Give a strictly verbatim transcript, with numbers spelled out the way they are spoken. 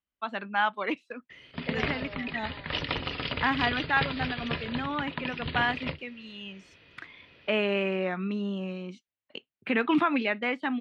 pasar nada por eso. Entonces él estaba, ajá, él me estaba contando como que no, es que lo que pasa es que mis, eh, mis, creo que un familiar de él se